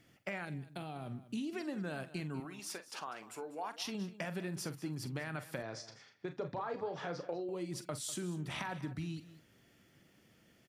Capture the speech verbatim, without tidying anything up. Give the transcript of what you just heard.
And um, even in the in recent times, we're watching evidence of things manifest that the Bible has always assumed had to be